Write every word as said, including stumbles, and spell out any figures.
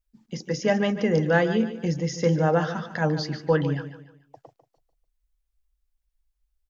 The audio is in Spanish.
especialmente del valle, es de selva baja caducifolia.